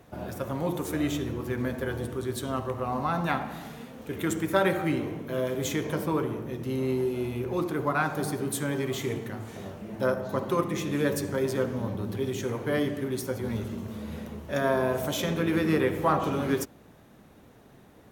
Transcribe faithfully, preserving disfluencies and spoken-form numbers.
È stata molto felice di poter mettere a disposizione la propria lavagna, perché ospitare qui eh, ricercatori di oltre quaranta istituzioni di ricerca da quattordici diversi paesi al mondo, tredici europei più gli Stati Uniti, eh, facendoli vedere quanto l'università